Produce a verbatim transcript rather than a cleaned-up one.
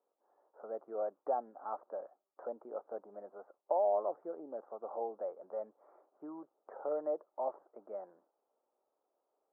so that you are done after twenty or thirty minutes with all of your emails for the whole day, and then you turn it off again.